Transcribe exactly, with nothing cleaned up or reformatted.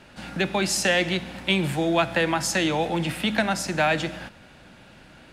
Depois segue em voo até Maceió, onde fica na cidade